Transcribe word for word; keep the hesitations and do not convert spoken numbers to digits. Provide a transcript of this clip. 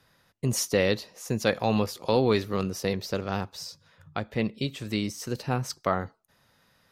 Instead, since I almost always run the same set of apps, I pin each of these to the taskbar.